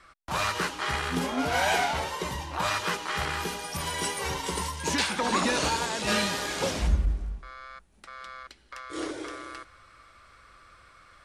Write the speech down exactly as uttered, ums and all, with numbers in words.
Je suis ton meilleur ami.